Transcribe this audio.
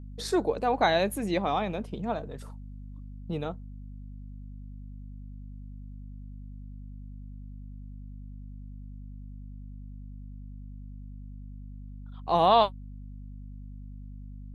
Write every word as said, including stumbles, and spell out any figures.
试过，但我感觉自己好像也能停下来那种。你呢？哦，